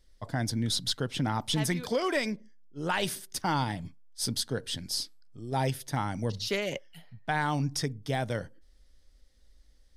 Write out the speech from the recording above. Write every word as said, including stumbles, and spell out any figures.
all kinds of new subscription options, you- including lifetime subscriptions. Lifetime. We're Shit. bound together.